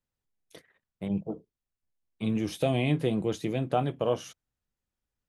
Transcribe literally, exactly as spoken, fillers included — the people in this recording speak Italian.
E in- ingiustamente in questi vent'anni però